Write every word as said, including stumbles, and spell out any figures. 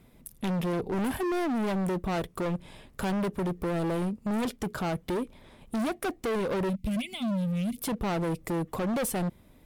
இன்று உலகமே வியந்து பார்க்கும் கண்டுபிடிப்புகளை நிகழ்த்தி காட்டி இயக்கத்தை ஒரு பரிணாம முயற்சி பாதைக்கு கொண்டு சென்ற